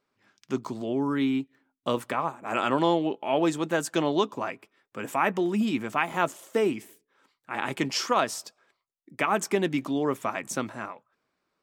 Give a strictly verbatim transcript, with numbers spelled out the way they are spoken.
the glory of God. I don't know always what that's going to look like, but if I believe, if I have faith, I, I can trust God's going to be glorified somehow.